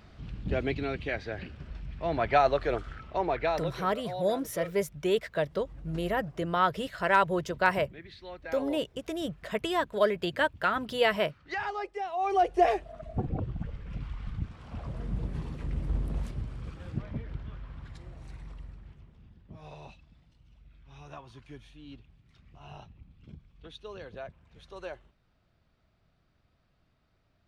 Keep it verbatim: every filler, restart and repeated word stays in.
Dad, make another cast, Zach. Oh my God, look at him. Oh my God, look at him. तुम्हारी home service देख कर तो मेरा दिमाग ही खराब हो चुका है। तुमने इतनी घटिया क्वालिटी का काम किया है। Yeah, like that, or like that. Oh, oh, that was a good feed. Ah, they're still there, Zach. They're still there.